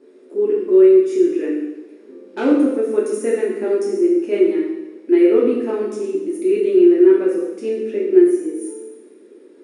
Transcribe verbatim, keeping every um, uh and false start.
school-going children. Out of the forty-seven counties in Kenya, Nairobi County is leading in the numbers of teen pregnancies.